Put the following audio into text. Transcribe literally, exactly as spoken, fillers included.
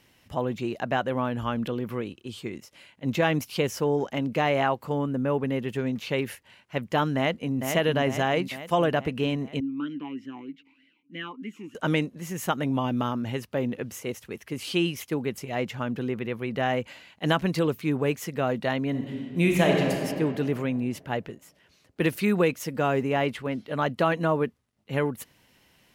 apology about their own home delivery issues. And James Chessell and Gai Alcorn, the Melbourne editor-in-chief, have done that in that, Saturday's that, Age, that, followed that, up again that. in Monday's Age. Now, this is, I mean, this is something my mum has been obsessed with because she still gets the Age home delivered every day. And up until a few weeks ago, Damien, newsagents were still delivering newspapers. But a few weeks ago, the Age went, and I don't know what Herald's